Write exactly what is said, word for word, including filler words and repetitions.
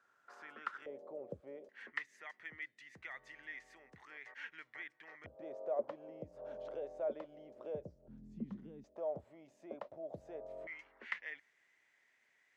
C'est les rires qu'on fait. Mes sapes et mes disques cardilés sont prêts. Le béton me déstabilise. Je reste à l'ivresse. Si je reste en vie, c'est pour cette fille. Elle